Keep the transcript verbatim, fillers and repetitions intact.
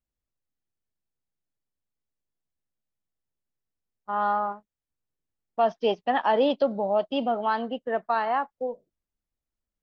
हाँ, first stage पे ना। अरे ये तो बहुत ही भगवान की कृपा है आपको।